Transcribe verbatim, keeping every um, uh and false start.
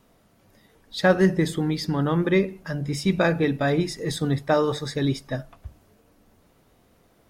Ya desde su mismo nombre, anticipa que el país es un estado socialista.